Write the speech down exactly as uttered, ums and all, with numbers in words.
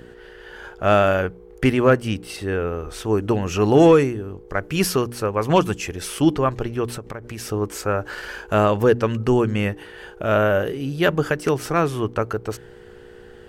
переводить свой дом жилой, прописываться, возможно, через суд вам придется прописываться в этом доме. Я бы хотел сразу так это